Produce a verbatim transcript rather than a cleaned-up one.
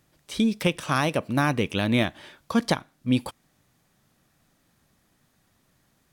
ที่คล้ายๆกับหน้าเด็กแล้วเนี่ยก็จะมี